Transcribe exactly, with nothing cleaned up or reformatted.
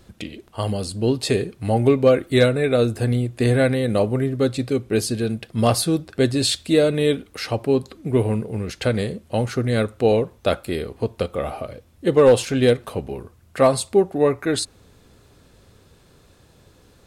Hamas বলছে মঙ্গলবার ইরানের রাজধানী তেহরানে নবনির্বাচিত প্রেসিডেন্ট মাসুদ পেজেশকিয়ানের শপথ গ্রহণ অনুষ্ঠানে অংশ নেওয়ার পর তাকে হত্যা করা হয়। এবার অস্ট্রেলিয়ার খবর। Transport workers